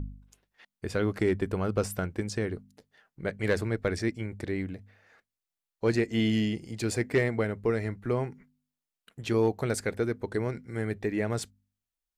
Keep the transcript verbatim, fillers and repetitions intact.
Es algo que te tomas bastante en serio. Me- Mira, eso me parece increíble. Oye, y, y yo sé que, bueno, por ejemplo, yo con las cartas de Pokémon me metería más